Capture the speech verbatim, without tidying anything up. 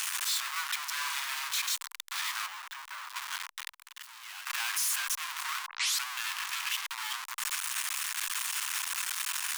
Summer two thousand nine, just, you know, two thousand nine. Yeah, that's, that's an important person that, that people